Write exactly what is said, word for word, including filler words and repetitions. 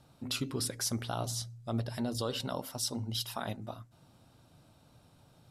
Typusexemplars war mit einer solchen Auffassung nicht vereinbar.